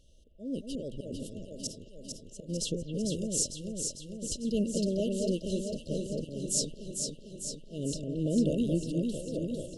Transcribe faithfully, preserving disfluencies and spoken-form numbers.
Only killed one fox, said Mistress Williams, sounding a delightfully comfortable voice. And on Monday you